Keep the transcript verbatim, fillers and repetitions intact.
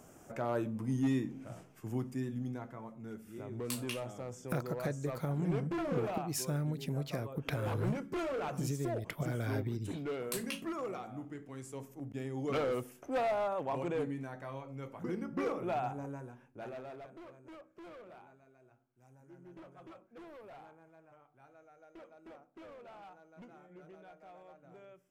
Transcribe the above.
Caraïbes briller, faut voter Lumina quarante-neuf. La bonne dévastation. Akakadde kamu okubisaamu kimu kyakutaano ziri emitwalo abiri. Nous payons sauf ou bien neuf. Lumina quarante-neuf. Le bleu là. La la la la la la la bleu là. La la la la la la la la la la la la la la la la la la la Lumina quarante-neuf.